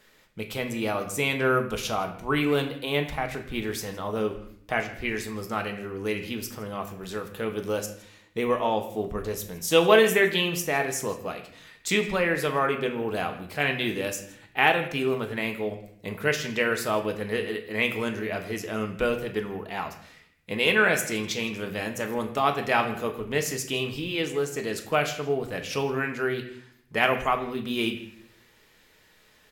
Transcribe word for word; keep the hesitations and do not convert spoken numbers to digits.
Mackenzie Alexander, Bashad Breeland, and Patrick Peterson. Although Patrick Peterson was not injury-related, he was coming off the reserve COVID list. They were all full participants. So what does their game status look like? Two players have already been ruled out. We kind of knew this. Adam Thielen with an ankle and Christian Darrisaw with an, an ankle injury of his own. Both have been ruled out. An interesting change of events. Everyone thought that Dalvin Cook would miss this game. He is listed as questionable with that shoulder injury. That'll probably be